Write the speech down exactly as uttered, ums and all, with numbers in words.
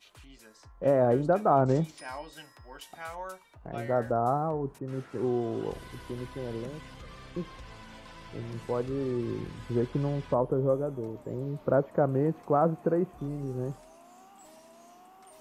É, ainda dá, né? Ainda dá, o time, o, o time tem elenco. Não pode dizer que não falta jogador. Tem praticamente quase três times, né?